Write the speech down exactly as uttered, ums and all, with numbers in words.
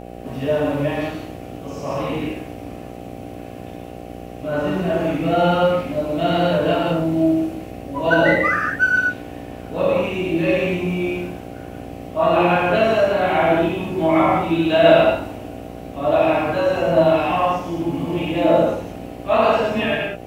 جاء المشي الصحيح. ما زلنا في باب من مات له ولد وبه إليه. قال حدثنا علي بن عبد الله قال حدثنا حفص بن غياث قال سمعت